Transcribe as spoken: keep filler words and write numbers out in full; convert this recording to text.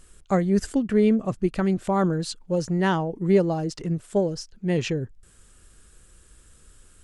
Our youthful dream of becoming farmers was now realized in fullest measure.